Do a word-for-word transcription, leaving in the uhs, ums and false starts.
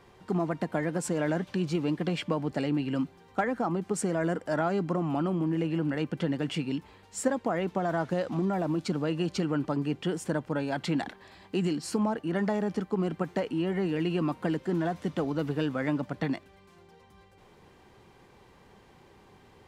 மாவட்ட கழக செயலாளர் டி ஜி வெங்கடேஷ் பாபு தலைமையிலும் கழக அமைப்பு செயலாளர் ராயபுரம் மனு முன்னிலையிலும் நடைபெற்ற நிகழ்ச்சியில் சிறப்பு அழைப்பாளராக முன்னாள் அமைச்சர் வைகை செல்வன் பங்கேற்று சிறப்புரையாற்றினார். இதில் சுமார் இரண்டாயிரத்திற்கும் மேற்பட்ட ஏழை எளிய மக்களுக்கு நலத்திட்ட உதவிகள் வழங்கப்பட்டன.